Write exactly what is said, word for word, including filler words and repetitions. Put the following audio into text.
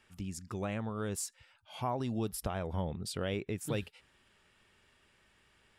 these glamorous Hollywood-style homes, right? It's like